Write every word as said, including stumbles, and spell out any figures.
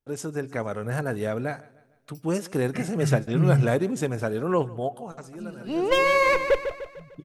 esos del Camarones a la Diabla, tú puedes creer que se me salieron las lágrimas y se me salieron los mocos así de la nariz. así.